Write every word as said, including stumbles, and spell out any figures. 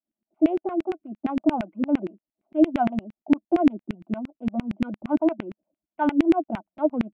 ସେ ତାଙ୍କ ପିତାଙ୍କ ଅଧୀନରେ ସେ ଜଣେ କୂଟନୀତିଜ୍ଞ ଏବଂ ଯୋଦ୍ଧା ଭାବେ ତାଲିମ ପ୍ରାପ୍ତ ହୋଇଥିଲେ।